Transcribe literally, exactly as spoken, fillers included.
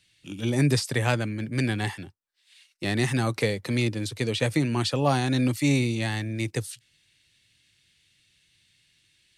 الاندستري هذا من مننا احنا يعني احنا اوكي كوميديانز وكذا وشايفين ما شاء الله يعني انه في يعني تف